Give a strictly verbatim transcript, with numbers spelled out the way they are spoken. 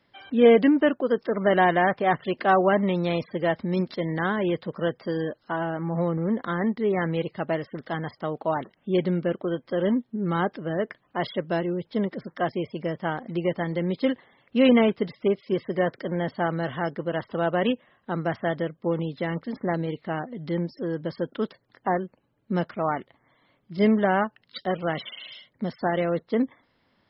የድንበር ቁጥጥር መላላት የአፍሪካ ዋነኛ የስጋት ምንጭና የትኩረት መሆኑን አንድ የአሜሪካ ባለስልጣን አስታውቀዋል። የድንበር ቁጥጥርን ማጥበቅ አሸባሪዎችን እንቅስቃሴ ሲገታ ሊገታ እንደሚችል የዩናይትድ ስቴትስ የስጋት ቅነሳ መርሃ ግብር አስተባባሪ አምባሳደር ቦኒ ጃንክንስ ለአሜሪካ ድምጽ በሰጡት ቃል መክረዋል። ጅምላ ጨራሽ መሳሪያዎችን